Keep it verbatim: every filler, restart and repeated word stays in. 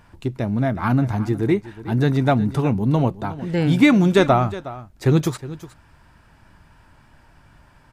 때문에 많은 단지들이 안전진단 문턱을 못 넘었다. 네. 이게 문제다. 재건축